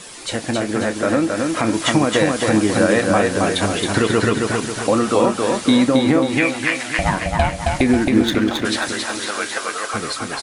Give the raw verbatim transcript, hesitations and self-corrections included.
재편하기로 했다는 한국 청와대 관계자의 말을 잠시 들어보겠습니다. 오늘도 이동형 이들 뉴스를 참석을 해보도록 하겠습니다.